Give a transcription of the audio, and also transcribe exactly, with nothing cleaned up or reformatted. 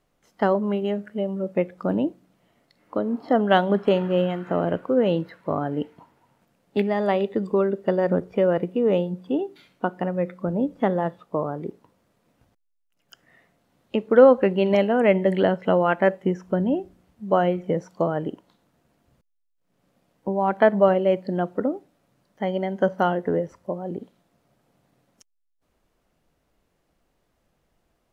Stove medium ఫ్లేమ్లో పెట్టుకొని కొంచెం రంగు చేంజ్ అయ్యేంత వరకు వేయించుకోవాలి. ఇలా లైట్ గోల్డ్ కలర్ వచ్చే వరకు వేయించి పక్కన పెట్టుకొని చల్లార్చుకోవాలి. ఇప్పుడు ఒక గిన్నెలో రెండు గ్లాసుల వాటర్ తీసుకొని బాయిల్ చేసుకోవాలి. వాటర్ బాయిల్ అవుతున్నప్పుడు తగినంత సాల్ట్ వేసుకోవాలి.